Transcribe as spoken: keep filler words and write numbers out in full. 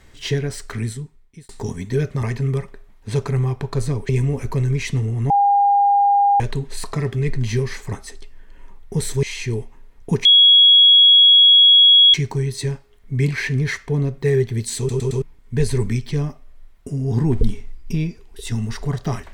через кризу із ковід дев'ятнадцять. Фрайденберг, зокрема, показав йому економічному бюджету скарбник Джордж Франсет. У своїй, що очікується більше ніж понад дев'ять відсотків безробіття у грудні і в цьому ж кварталі.